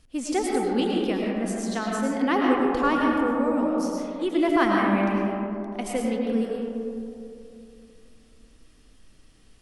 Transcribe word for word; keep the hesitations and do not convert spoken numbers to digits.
He's just a weak young Missus Johnson, and I wouldn't tie him for worlds, even if I married him, I said meekly.